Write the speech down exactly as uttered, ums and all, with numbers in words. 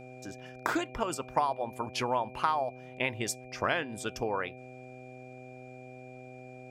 could pose a problem for Jerome Powell and his transitory